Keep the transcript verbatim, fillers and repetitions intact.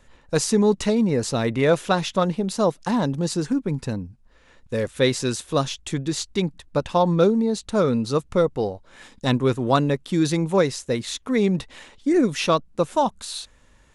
A simultaneous idea flashed on himself and Missus Hoopington. Their faces flushed to distinct but harmonious tones of purple, and with one accusing voice they screamed, "You've shot the fox!"